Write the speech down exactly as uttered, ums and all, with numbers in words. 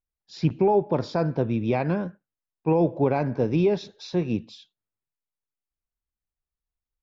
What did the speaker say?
Si plou per Santa Bibiana, plou quaranta dies seguits.